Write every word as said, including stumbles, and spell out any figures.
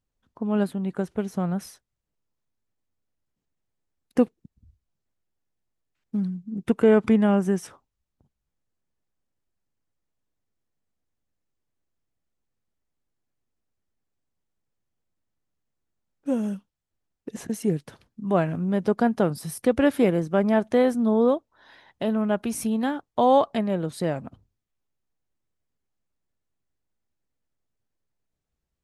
como las únicas personas. ¿Tú, mm, ¿tú qué opinabas de eso? Ah, eso es cierto. Bueno, me toca entonces. ¿Qué prefieres, bañarte desnudo en una piscina o en el océano?